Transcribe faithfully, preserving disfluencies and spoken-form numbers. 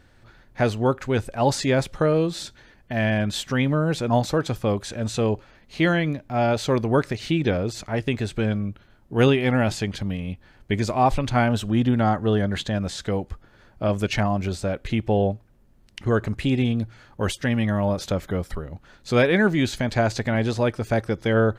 has worked with L C S pros and streamers and all sorts of folks. And so hearing uh, sort of the work that he does, I think has been really interesting to me, because oftentimes we do not really understand the scope of the challenges that people who are competing or streaming or all that stuff go through. So that interview is fantastic, and I just like the fact that they're